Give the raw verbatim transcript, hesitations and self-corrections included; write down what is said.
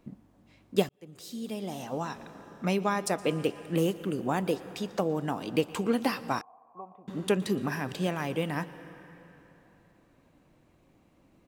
อย่างเต็มที่ได้แล้วอ่ะไม่ว่าจะเป็นเด็กเล็กหรือว่าเด็กที่โตหน่อยเด็กทุกระดับอ่ะรวมถึงจนถึงมหาวิทยาลัยด้วยนะ